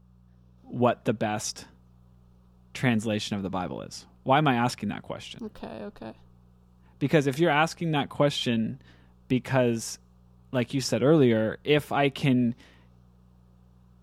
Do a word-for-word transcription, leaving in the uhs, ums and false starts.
what the best translation of the Bible is. Why am I asking that question? Okay, okay. Because if you're asking that question because, like you said earlier, if I can